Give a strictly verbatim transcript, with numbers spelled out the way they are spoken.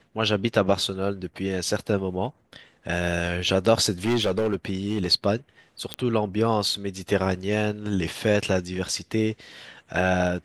Moi, j'habite à Barcelone depuis un certain moment. Euh, j'adore cette ville, j'adore le pays, l'Espagne. Surtout l'ambiance méditerranéenne, les fêtes, la diversité. Euh,